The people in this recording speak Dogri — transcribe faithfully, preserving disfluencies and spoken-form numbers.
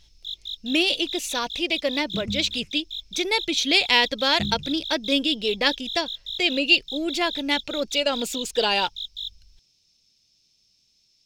में इक साथी दे कन्नै बरजश कीती जि'न्नै पिछले ऐतबार अपनी हद्दें गी गेडा कीता ते मिगी ऊर्जा कन्नै भरोचे दा मसूस कराया।